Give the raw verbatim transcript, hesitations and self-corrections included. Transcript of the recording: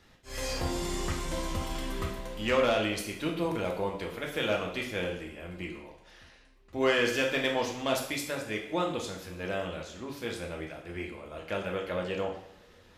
Y ahora el Instituto Glaucón te ofrece la noticia del día en Vigo. Pues ya tenemos más pistas de cuándo se encenderán las luces de Navidad de Vigo. El alcalde Abel Caballero